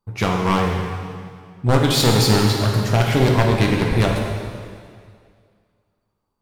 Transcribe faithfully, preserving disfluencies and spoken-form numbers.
John Ryan. Mortgage servicers are contractually obligated to pay off